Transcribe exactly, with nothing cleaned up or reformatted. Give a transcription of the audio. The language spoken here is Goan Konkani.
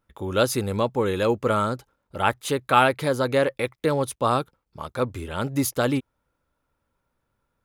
ड्रॅक्युला सिनेमा पळयल्या उपरांत रातचें काळख्या जाग्यार एकटें वचपाक म्हाका भिरांत दिसताली.